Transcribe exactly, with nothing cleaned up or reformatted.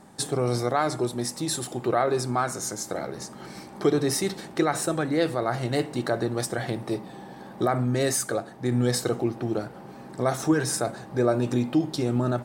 nuestros rasgos mestizos culturales más ancestrales. Puedo decir que la samba lleva la genética de nuestra gente, la mezcla de nuestra cultura, la fuerza de la negritud que emana